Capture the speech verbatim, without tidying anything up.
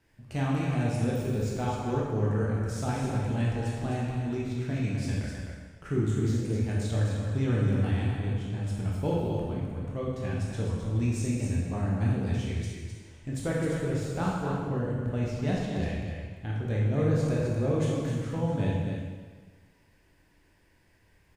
County has lifted a stop work order at the site of Atlanta's planned police training center. Crews recently had started clearing the land, which has been a focal point for protests over policing and environmental issues. Inspectors put a stop work order in place yesterday after they noticed that erosion control men